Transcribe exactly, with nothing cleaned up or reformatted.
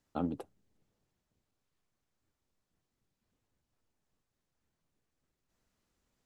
압니다.